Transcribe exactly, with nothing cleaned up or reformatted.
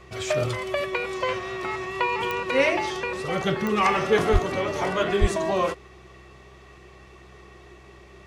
الشارع. ايش؟ سمك التونة على كيفك وثلاث حبات دنيس كبار.